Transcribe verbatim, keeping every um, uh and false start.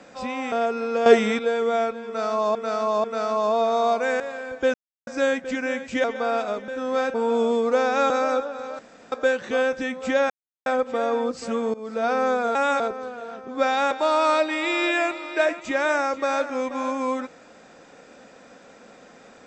الليل والنهار بذكرك مأمورا بخطك موصولا ومالي عندك مقبول